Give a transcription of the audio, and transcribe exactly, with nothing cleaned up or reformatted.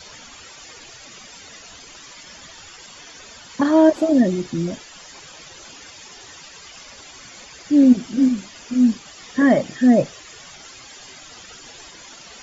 ああ、そうなんですね。うん、うん、うん。はい、はい。